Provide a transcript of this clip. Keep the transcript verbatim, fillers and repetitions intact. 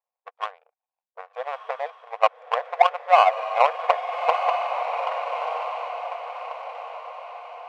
debris. The general inclination to help spread the word of God in your